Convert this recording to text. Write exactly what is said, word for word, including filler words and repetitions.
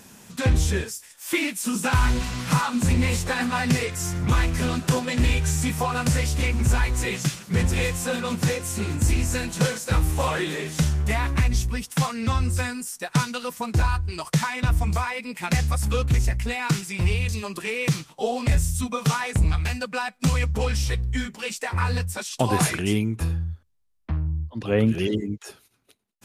Dünnschiss, viel zu sagen, haben sie nicht einmal nix. Michael und Dominik, sie fordern sich gegenseitig mit Rätseln und Witzen, sie sind höchst erfreulich. Der eine spricht von Nonsens, der andere von Daten, doch keiner von beiden kann etwas wirklich erklären. Sie reden und reden, ohne es zu beweisen. Am Ende bleibt nur ihr Bullshit übrig, der alle zerstreut. Und es regnet. Und regnet.